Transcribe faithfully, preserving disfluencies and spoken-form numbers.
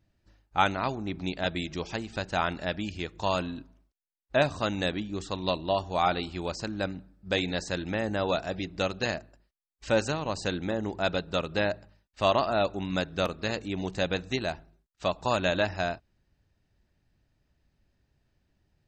عن عون بن أبي جحيفة عن أبيه قال: آخى النبي صلى الله عليه وسلم بين سلمان وأبي الدرداء، فزار سلمان أبا الدرداء فرأى أم الدرداء متبذلة، فقال لها: